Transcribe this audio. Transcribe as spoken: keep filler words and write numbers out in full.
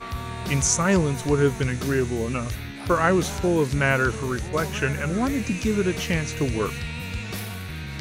In silence would have been agreeable enough, for I was full of matter for reflection and wanted to give it a chance to work.